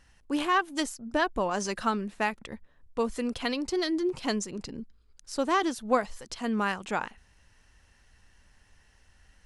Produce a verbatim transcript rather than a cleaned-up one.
We have this Beppo as a common factor, both in Kennington and in Kensington, so that is worth a ten-mile drive.